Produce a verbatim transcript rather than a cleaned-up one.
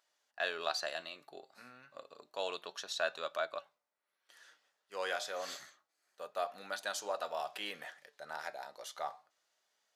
älylaseja niin kuin mm. koulutuksessa ja työpaikoilla. Joo, ja se on tota, mun mielestä ihan suotavaakin, että nähdään, koska